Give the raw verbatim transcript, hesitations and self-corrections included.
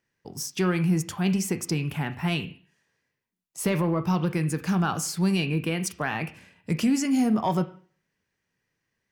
during his twenty sixteen campaign. Several Republicans have come out swinging against Bragg, accusing him of a